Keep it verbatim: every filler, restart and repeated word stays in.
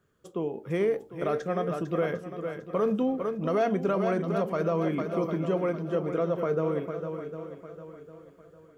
हे राजकारणाने सूत्र आहे, परंतु नव्या मित्रामुळे तुमचा फायदा होईल किंवा तुमच्यामुळे तुमच्या मित्राचा फायदा होईल।